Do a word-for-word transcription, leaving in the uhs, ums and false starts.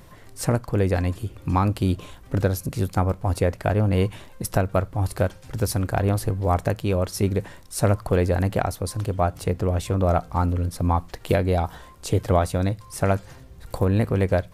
सड़क खोले जाने की मांग की। प्रदर्शन की सूचना पर पहुंचे अधिकारियों ने स्थल पर पहुंचकर प्रदर्शनकारियों से वार्ता की और शीघ्र सड़क खोले जाने के आश्वासन के बाद क्षेत्रवासियों द्वारा आंदोलन समाप्त किया गया। क्षेत्रवासियों ने सड़क खोलने को लेकर